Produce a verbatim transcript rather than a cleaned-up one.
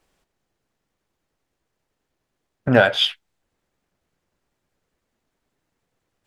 Nuts.